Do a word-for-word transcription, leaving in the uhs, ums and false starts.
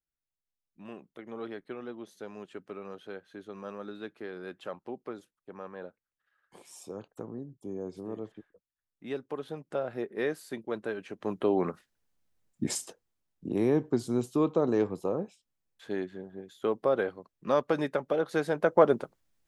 mu- tecnología que a uno le guste mucho, pero no sé si son manuales de que de champú, pues qué mamera. Exactamente, a eso me Sí. refiero. Y el porcentaje es cincuenta y ocho punto uno. Listo. Bien, pues no estuvo tan lejos, ¿sabes? Sí, sí, sí, estuvo parejo. No, pues ni tan parejo, sesenta cuarenta.